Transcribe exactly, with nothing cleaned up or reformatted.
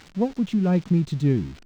What would you like me to do?